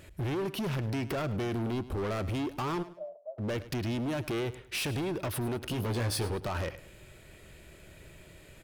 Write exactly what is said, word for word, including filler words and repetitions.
ریڑھ کی ہڈی کا بیرونی پھوڑا بھی عام بیکٹیریمیا کے شدید عفونت کی وجہ سے ہوتا ہے۔